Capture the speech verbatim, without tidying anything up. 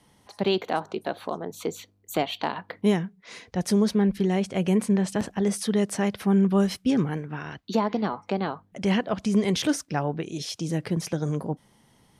prägt auch die Performances sehr stark. Ja, dazu muss man vielleicht ergänzen, dass das alles zu der Zeit von Wolf Biermann war. Ja, genau, genau. Der hat auch diesen Entschluss, glaube ich, dieser Künstlerinnengruppe